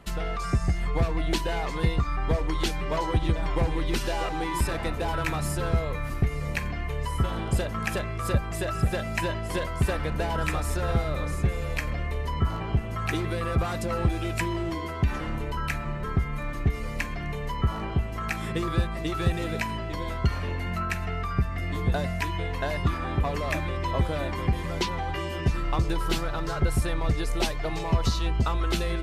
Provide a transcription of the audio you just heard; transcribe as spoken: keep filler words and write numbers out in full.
Why would you doubt me? Why would you, why would you, why would you doubt me? Second doubting myself. Se se se se se se se second doubting myself. Even if I told you the truth. Even, even if it. Hey, hey, hold up, okay. I'm different, I'm not the same, I'm just like a Martian. I'm an alien.